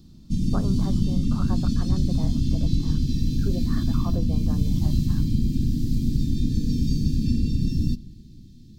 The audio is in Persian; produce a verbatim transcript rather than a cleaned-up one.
با این تصمیم کاغذ و قلم به دست گرفتم. روی تخت خواب زندان نشستم.